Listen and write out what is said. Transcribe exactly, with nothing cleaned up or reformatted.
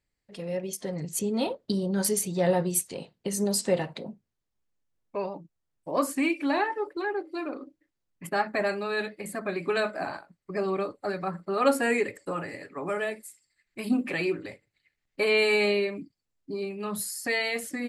que había visto en el cine y no sé si ya la viste. Es Nosferatu. Oh, oh, sí, claro, claro, claro. Estaba esperando ver esa película, ah, porque adoro, además, adoro ser director. eh, Robert X es increíble. Eh, y no sé si